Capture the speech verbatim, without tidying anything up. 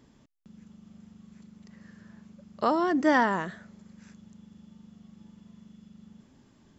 о да